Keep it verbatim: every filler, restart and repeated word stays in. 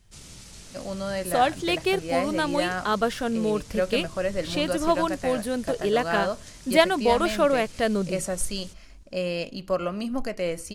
সল্টলেকের করুণাময়ী আবাসন মোড় থেকে সেচ ভবন পর্যন্ত এলাকা যেন বড়সড় একটা নদী।